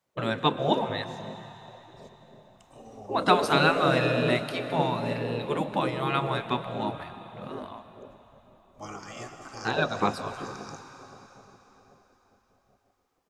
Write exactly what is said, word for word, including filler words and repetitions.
Bueno, el Papu Gómez. ¿Cómo estamos hablando del equipo, del grupo y no hablamos del Papu Gómez, boludo? Bueno, ahí está. ¿Sabes lo que pasó?